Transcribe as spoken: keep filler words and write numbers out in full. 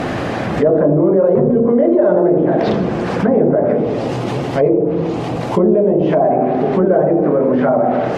يخلوني رئيس الكوميديا أنا ما نشارك، ما ينفع كده. طيب كلنا نشارك وكلنا نكتب المشاركة.